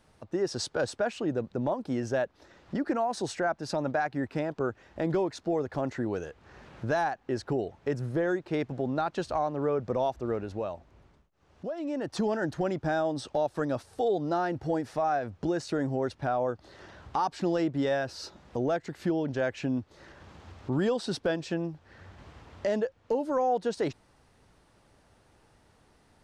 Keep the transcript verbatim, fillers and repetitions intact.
This, especially the, the Monkey, is that you can also strap this on the back of your camper and go explore the country with it. That is cool. It's very capable, not just on the road, but off the road as well. Weighing in at two hundred twenty pounds, offering a full nine point five blistering horsepower, optional A B S, electric fuel injection, real suspension, and overall just a